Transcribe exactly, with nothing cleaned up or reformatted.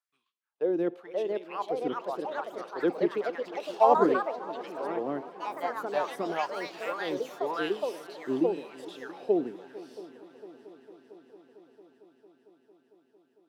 They're, they're preaching the opposite of gospel. They're preaching poverty. That somehow leads to holiness.